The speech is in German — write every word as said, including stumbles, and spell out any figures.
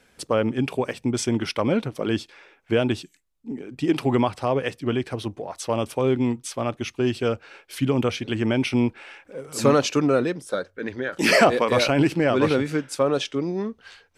beim Intro echt ein bisschen gestammelt, weil ich, während ich die Intro gemacht habe, echt überlegt habe, so boah, zweihundert Folgen, zweihundert Gespräche, viele unterschiedliche Menschen. zweihundert Stunden deiner Lebenszeit, wenn nicht mehr. Ja, ja wahrscheinlich mehr. Überleg mal, wie viel zweihundert Stunden